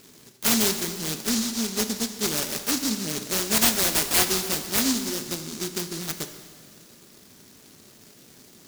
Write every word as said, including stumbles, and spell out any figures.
Maplehead, Maplehead, look at the field, Maplehead, or whatever, like all these like names that we think we have to